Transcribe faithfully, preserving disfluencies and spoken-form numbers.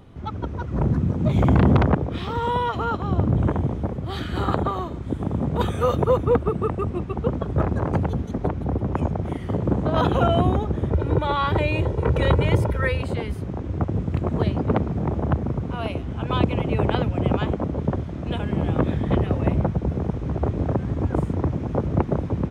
Oh my goodness gracious. Wait. Oh wait, I'm not gonna do another one, am I? No, no, no.